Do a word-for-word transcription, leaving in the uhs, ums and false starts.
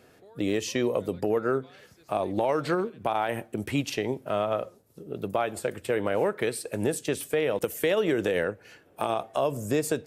the issue of the border uh, larger by impeaching uh, the Biden Secretary Mayorkas, and this just failed. The failure there uh, of this